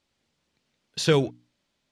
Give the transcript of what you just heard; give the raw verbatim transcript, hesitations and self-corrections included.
So